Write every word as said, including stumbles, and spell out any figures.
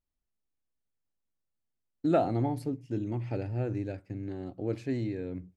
لا، أنا ما وصلت للمرحلة هذه، لكن آه، أول شيء